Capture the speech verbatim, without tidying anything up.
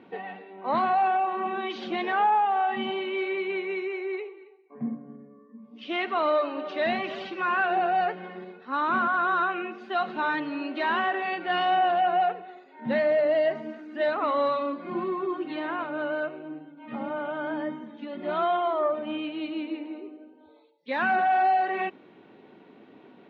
آشنایی که با چشمت هم سخن گردم قصه ها گویم از جدایی گر